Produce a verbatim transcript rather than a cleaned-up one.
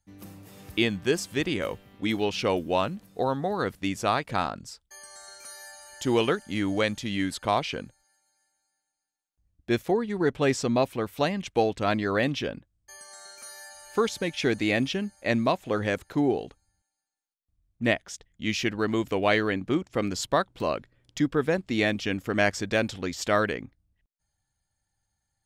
In this video, we will show one or more of these icons to alert you when to use caution. Before you replace a muffler flange bolt on your engine, first make sure the engine and muffler have cooled. Next, you should remove the wire and boot from the spark plug to prevent the engine from accidentally starting.